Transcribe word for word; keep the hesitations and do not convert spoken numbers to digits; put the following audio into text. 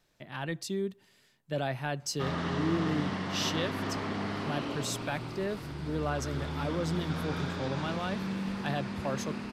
attitude that I had to really shift my perspective, realizing that I wasn't in full control of my life. I had partial